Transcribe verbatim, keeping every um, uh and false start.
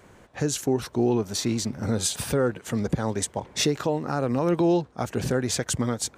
His fourth goal of the season and his third from the penalty spot. Shea Cullen had another goal after thirty-six minutes